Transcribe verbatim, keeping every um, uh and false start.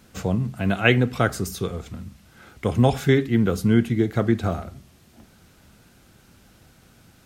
davon, eine eigene Praxis zu öffnen. Doch noch fehlt ihm das nötige Kapital.